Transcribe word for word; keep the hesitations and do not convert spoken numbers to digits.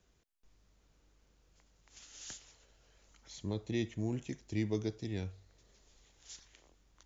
смотреть мультик три богатыря